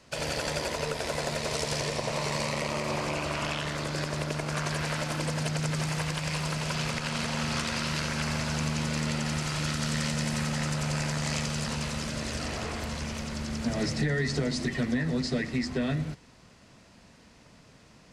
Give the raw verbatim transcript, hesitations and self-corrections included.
Now as Terry starts to come in, looks like he's done.